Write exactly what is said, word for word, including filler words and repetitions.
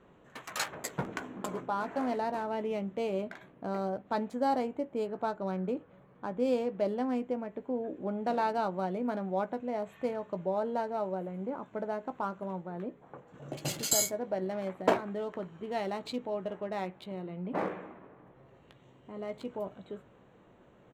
అది పాకం ఎలా రావాలి అంటే పంచదార అయితే తీగ పాకం అండి, అదే బెల్లం అయితే మటుకు ఉండలాగా అవ్వాలి. మనం వాటర్లో వేస్తే ఒక బాల్ లాగా అవ్వాలండి, అప్పటిదాకా పాకం అవ్వాలి. చూసారు కదా బెల్లం వేసాను, అందులో కొద్దిగా ఎలాచీ పౌడర్ కూడా యాడ్ చేయాలండి. ఎలాచీ పౌ చూ